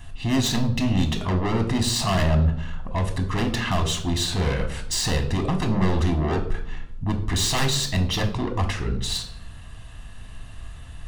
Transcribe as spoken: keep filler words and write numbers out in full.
"He is indeed a worthy scion of the great house we serve," said the other Mouldiwarp with precise and gentle utterance.